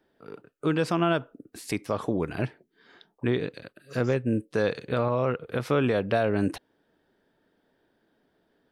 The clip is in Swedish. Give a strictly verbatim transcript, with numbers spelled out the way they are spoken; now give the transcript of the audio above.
under sådana situationer, nu, jag vet inte, jag, har, jag följer Darren